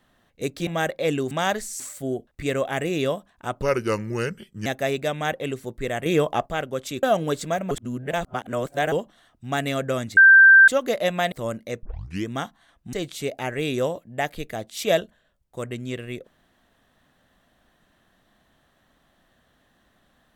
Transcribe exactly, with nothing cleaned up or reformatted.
e kinde mar eluf mar piero ariyo apar gang'wen nyaka higa mar eluf piero ariyo apar gochiko. Ng'wech mar Duda Northaro mane odonje. Kipchoge ema ne thon e ngima seche ariyo dakika achiel kod nyiriri